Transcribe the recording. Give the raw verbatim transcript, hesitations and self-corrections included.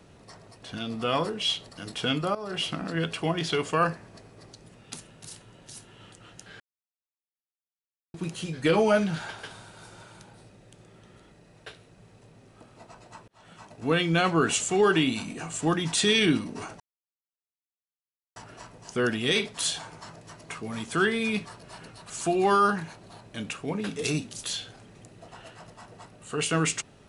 ten dollars and ten dollars. All right, we got twenty so far. If we keep going, winning numbers forty, forty-two, thirty-eight, twenty-three, four, and twenty-eight. First numbers